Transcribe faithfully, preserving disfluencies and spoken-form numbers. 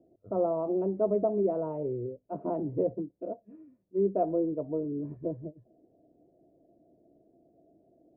ขอร้องงั้นก็ไม่ต้องมีอะไรอาหารเย็นมีแต่มึงกับมึง